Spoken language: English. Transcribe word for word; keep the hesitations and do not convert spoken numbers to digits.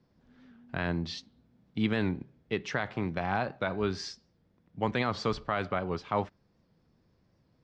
And even it tracking that, that was one thing I was so surprised by was how